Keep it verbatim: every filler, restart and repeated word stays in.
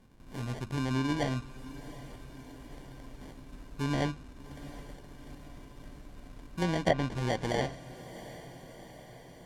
อ่านหนังสือพิมพ์วันนี้หรือยังหรือนั้นเรื่องนั้นแต่เป็นเถื่อนไปแล้ว